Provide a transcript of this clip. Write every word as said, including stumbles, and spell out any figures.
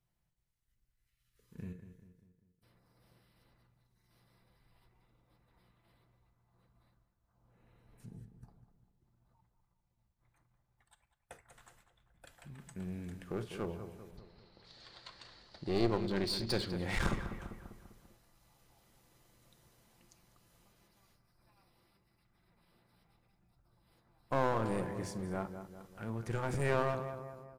음. 음, 그렇죠. 예의 범절이 진짜 중요해요. 어, 네, 알겠습니다. 아이고, 들어가세요.